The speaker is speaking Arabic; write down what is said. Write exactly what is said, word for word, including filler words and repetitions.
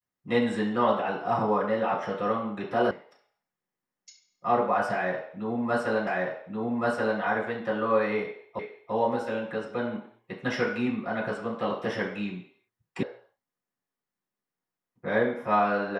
ننزل نقعد على القهوة نلعب شطرنج تلات أربع ساعات، نقوم مثلا نقوم مثلا عارف أنت اللي هو إيه، هو مثلا كسبان اتناشر جيم، أنا كسبان تلتاشر جيم كده، فاهم؟